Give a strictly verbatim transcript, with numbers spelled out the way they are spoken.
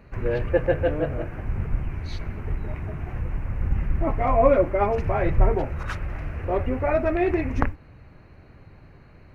O carro, olha, o carro vai, tá bom. Só que o cara também tem que...